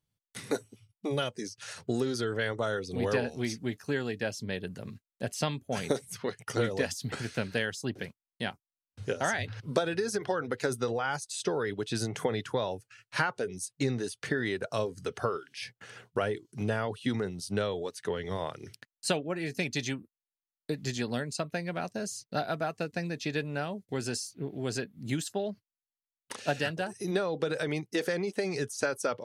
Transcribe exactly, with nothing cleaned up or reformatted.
Not these loser vampires and we werewolves. De- we we clearly decimated them. At some point, we decimated them. They are sleeping. Yeah. Yes. All right. But it is important because the last story, which is in twenty twelve, happens in this period of the purge, right? Now humans know what's going on. So what do you think? Did you did you learn something about this? Uh, about the thing that you didn't know? Was this was it useful? Addenda? No, but I mean, if anything, it sets up